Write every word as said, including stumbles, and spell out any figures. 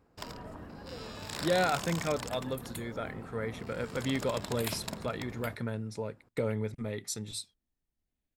Yeah, I think I'd, I'd love to do that in Croatia, but have you got a place that you'd recommend, like, going with mates and just